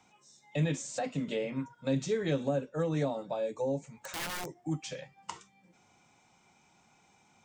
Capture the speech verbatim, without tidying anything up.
In its second game, Nigeria led early on by a goal from Kaio Uche.